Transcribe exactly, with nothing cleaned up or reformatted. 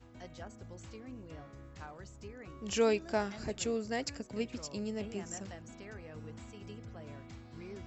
джой к хочу узнать как выпить и не напиться.